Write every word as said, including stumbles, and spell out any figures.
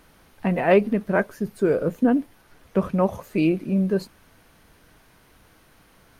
eine eigene Praxis zu eröffnen, doch noch fehlt ihm das